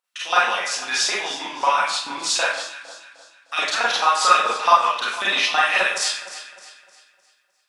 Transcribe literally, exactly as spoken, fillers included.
Twilights and disable moonrise, moonset. I touch outside the pop-up to finish my edits.